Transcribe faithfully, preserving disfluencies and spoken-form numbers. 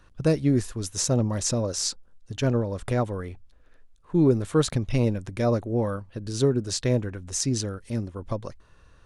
But that youth was the son of Marcellus, the general of cavalry, who in the first campaign of the Gallic War had deserted the standard of the Caesar and the Republic.